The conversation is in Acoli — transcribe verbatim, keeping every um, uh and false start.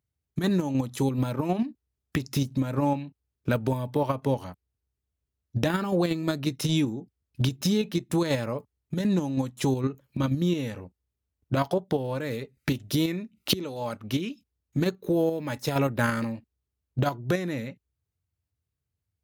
me nongo cul marom pi tic marom labongo apoka apoka. Dano weng ma gitiyo gitye ki twero me nongo cul ma myero dok opore pi gin ki luotgi me kwo macalo dano dok bene